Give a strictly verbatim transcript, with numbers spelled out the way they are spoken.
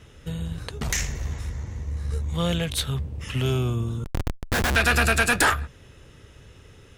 Violet of blue.